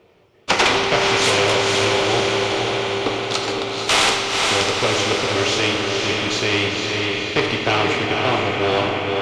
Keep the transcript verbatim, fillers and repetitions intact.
Back to side, have a closer look at the receipt. You can see fifty pounds from the Palmer bar.